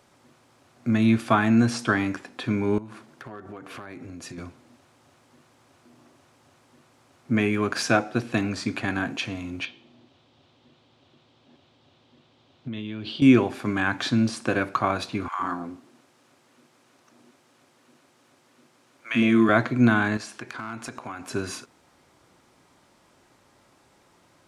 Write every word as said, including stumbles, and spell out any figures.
May you find the strength to move toward what frightens you. May you accept the things you cannot change. May you heal from actions that have caused you harm. May you recognize the consequences